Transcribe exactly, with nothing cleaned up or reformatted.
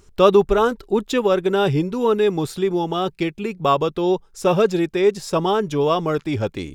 તદુપરાંત ઉચ્ચ વર્ગના હિંદુ અને મુસ્લિમોમાં કેટલીક બાબતો સહજ રીતે જ સમાન જોવા મળતી હતી.